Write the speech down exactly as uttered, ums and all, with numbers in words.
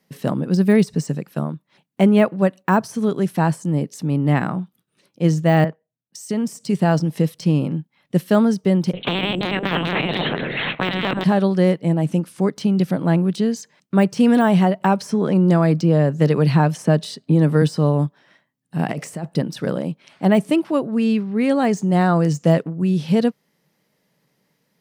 film. It was a very specific film. And yet what absolutely fascinates me now is that since two thousand fifteen, the film has been taken, titled it in, I think, fourteen different languages. My team and I had absolutely no idea that it would have such universal uh, acceptance, really. And I think what we realize now is that we hit a